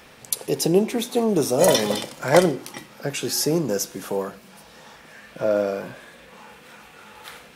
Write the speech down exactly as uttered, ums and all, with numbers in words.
It's an interesting design. I haven't actually seen this before. Uh,